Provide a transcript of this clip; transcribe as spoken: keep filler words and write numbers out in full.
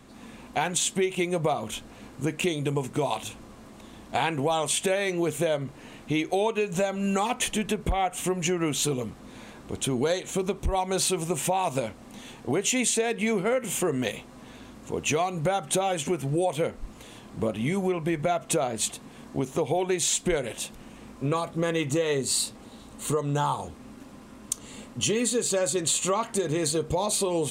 and speaking about the kingdom of God. And while staying with them, he ordered them not to depart from Jerusalem, but to wait for the promise of the Father, which he said, "You heard from me. For John baptized with water, but you will be baptized with the Holy Spirit not many days from now." Jesus has instructed his apostles